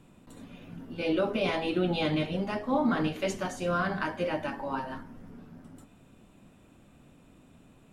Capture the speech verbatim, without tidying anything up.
Lelopean Iruñean egindako manifestazioan ateratakoa da.